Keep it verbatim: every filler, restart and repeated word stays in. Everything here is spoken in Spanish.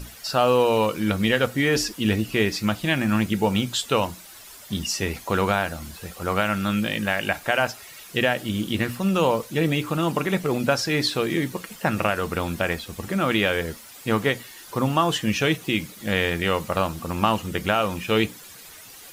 pasado los miré a los pibes y les dije, ¿se imaginan en un equipo mixto? Y se descolocaron, se descolocaron ¿no? la, las caras. Era, y, y en el fondo, y alguien me dijo, no, ¿por qué les preguntás eso? Digo, ¿y por qué es tan raro preguntar eso? ¿Por qué no habría de...? Digo, ¿qué? Con un mouse y un joystick, eh, digo, perdón, con un mouse, un teclado, un joystick,